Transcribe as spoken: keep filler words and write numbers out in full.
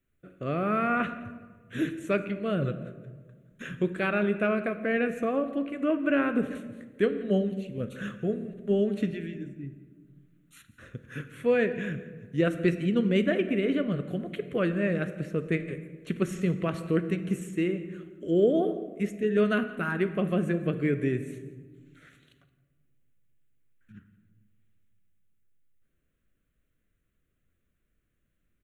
Ah! Só que, mano, o cara ali tava com a perna só um pouquinho dobrada. Tem um monte, mano. Um monte de vídeo assim. Foi. E, as pe... e no meio da igreja, mano, como que pode, né? As pessoas têm. Tipo assim, o pastor tem que ser o estelionatário pra fazer um bagulho desse.